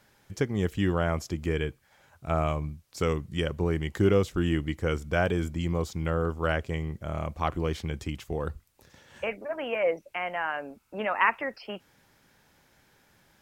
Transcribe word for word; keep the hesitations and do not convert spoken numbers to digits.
It took me a few rounds to get it. Um, so yeah, believe me, kudos for you, because that is the most nerve wracking, uh, population to teach for. It really is. And, um, you know, after teaching